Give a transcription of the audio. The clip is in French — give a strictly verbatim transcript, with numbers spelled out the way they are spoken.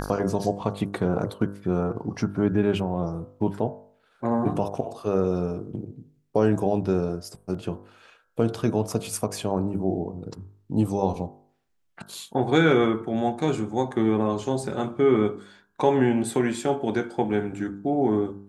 Par exemple, on pratique euh, un truc euh, où tu peux aider les gens euh, tout le temps. Mais Hein? par contre, euh, pas une grande, euh, c'est-à-dire pas une très grande satisfaction au niveau, euh, niveau argent. En vrai, euh, pour mon cas, je vois que l'argent, c'est un peu euh, comme une solution pour des problèmes. Du coup, euh,